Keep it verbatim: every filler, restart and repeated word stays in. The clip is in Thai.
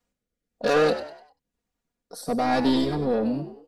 เออสบายดีครับผม